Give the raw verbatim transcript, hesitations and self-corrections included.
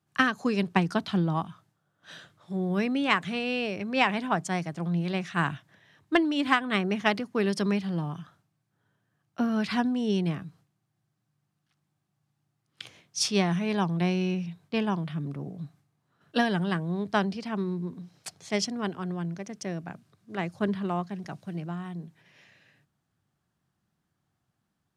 อา คุยกันไปก็ทะเลาะ โอ้โฮ ไม่อยากให้ ไม่อยากให้ถอดใจกับตรงนี้เลยค่ะ มันมีทางไหนไหมคะที่คุยแล้วจะไม่ทะเลาะ? เออ ถ้ามีเนี่ย เชียร์ให้ลองได้ ได้ลองทำดู แล้วหลัง ๆ ตอนที่ทำ เซสชัน one on one ก็จะเจอแบบหลายคนทะเลาะกันกับคนในบ้าน